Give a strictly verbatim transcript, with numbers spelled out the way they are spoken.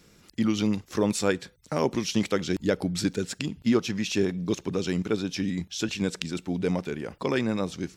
Illusion Frontside, a oprócz nich także Jakub Zytecki i oczywiście gospodarze imprezy, czyli szczecinecki zespół Demateria. Kolejne nazwy